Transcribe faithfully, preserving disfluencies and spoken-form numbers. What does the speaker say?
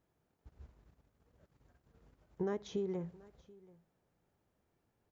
на чиле